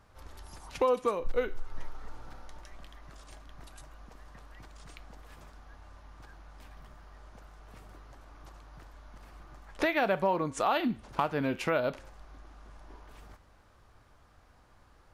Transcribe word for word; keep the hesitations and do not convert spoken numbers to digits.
Pasa, eh. Digga, der baut uns ein. Hat er eine Trap?